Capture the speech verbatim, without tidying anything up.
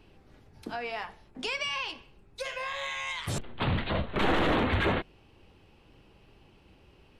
Oh, yeah. Gibby! Gibby!